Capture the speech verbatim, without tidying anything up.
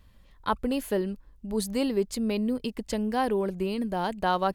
ਆਪਣੀ ਫ਼ਿਲਮ 'ਬੁਜ਼ਦਿਲ' ਵਿੱਚ ਮੈਨੂੰ ਇੱਕ ਚੰਗਾ ਰੋਲ ਦੇਣ ਦਾ ਦਾਅਵਾ ਕੀਤਾ।